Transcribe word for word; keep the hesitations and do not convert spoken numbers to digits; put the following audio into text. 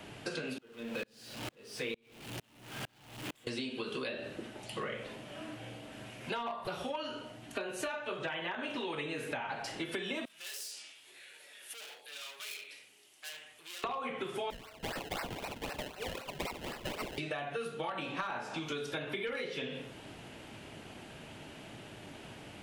distance between this is say is equal to L. Right. Now the whole concept of dynamic loading is that if we lift this weight and we allow it to fall, that this body has due to its configuration,